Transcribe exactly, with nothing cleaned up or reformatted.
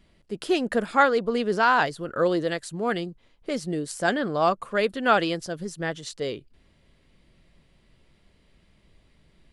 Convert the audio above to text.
The king could hardly believe his eyes when early the next morning his new son-in-law craved an audience of His Majesty.